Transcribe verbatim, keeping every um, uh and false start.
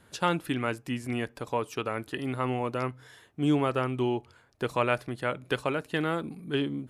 چند فیلم از دیزنی اتخاذ شدن که این همه آدم می اومدند و دخالت میکرد، دخالت که نه،